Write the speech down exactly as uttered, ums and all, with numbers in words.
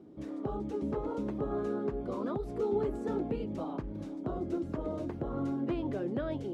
Open for fun. Going old school with some beatbox. Open for fun. Bingo nineteen.